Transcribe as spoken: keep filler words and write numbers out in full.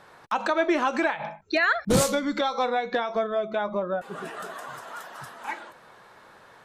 आपका बेबी हग रहा है क्या? मेरा बेबी क्या कर रहा है क्या कर रहा है क्या कर रहा है